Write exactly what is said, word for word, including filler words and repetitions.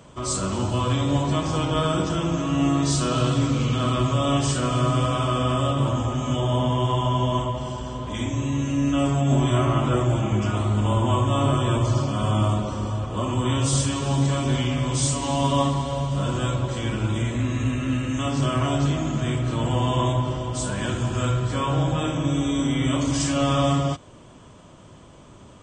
سنقرئك فلا تنسى إلا ما شاء الله إنه يعلم الجهر وما يخفى ونيسرك لليسرى فذكر إن نفعت الذكرى سيذكر من يخشى